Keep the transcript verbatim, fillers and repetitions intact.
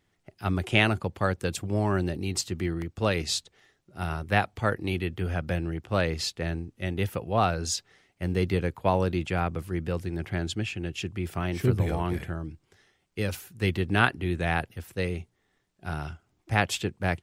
a mechanical part that's worn that needs to be replaced, uh, that part needed to have been replaced. And, and if it was, and they did a quality job of rebuilding the transmission, it should be fine should for the long okay. term. If they did not do that, if they uh, patched it back